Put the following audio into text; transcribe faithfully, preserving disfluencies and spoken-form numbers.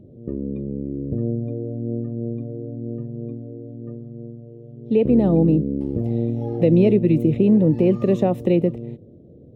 Liebe Naomi, wenn wir über unsere Kinder und die Elternschaft reden,